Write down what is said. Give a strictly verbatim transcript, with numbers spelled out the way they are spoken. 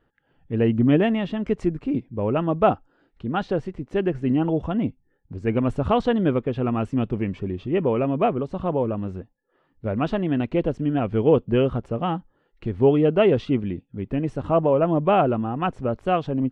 אלא יגמלני השם כצדקי, בעולם הבא, כי מה שעשיתי צדק זה עניין רוחני, וזה גם השכר שאני מבקש על המעשים הטובים שלי, שיהיה בעולם הבא ולא שכר בעולם הזה. ועל מה שאני מנקה את עצמי מעבירות דרך הצרה, כבור ידי ישיב לי, ויתן לי שכר בעולם הבא על המאמץ והצער שאני